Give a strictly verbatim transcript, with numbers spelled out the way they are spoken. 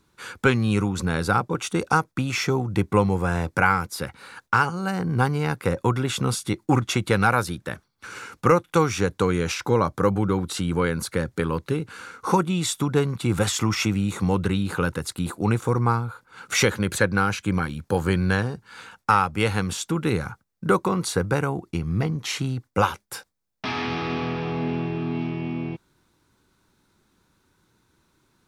Plní různé zápočty a píšou diplomové práce, ale na nějaké odlišnosti určitě narazíte. Protože to je škola pro budoucí vojenské piloty, chodí studenti ve slušivých modrých leteckých uniformách, všechny přednášky mají povinné a během studia dokonce berou i menší plat.